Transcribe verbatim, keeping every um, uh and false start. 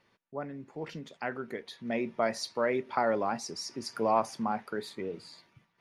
One important aggregate made by spray pyrolysis is glass microspheres.